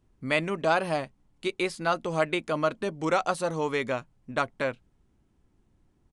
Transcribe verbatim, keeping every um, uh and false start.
ਮੈਨੂੰ ਡਰ ਹੈ ਕਿ ਇਸ ਨਾਲ ਤੁਹਾਡੀ ਕਮਰ 'ਤੇ ਬੁਰਾ ਅਸਰ ਹੋਵੇਗਾ ਡਾਕਟਰ